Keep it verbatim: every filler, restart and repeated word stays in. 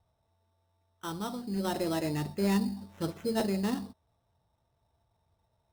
Hamabost negarrebaren artean, zortzigarrena